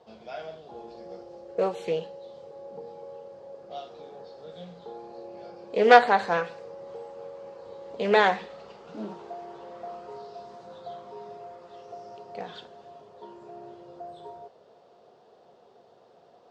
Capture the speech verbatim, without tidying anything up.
יופי. אמא חכה. אמא. ככה.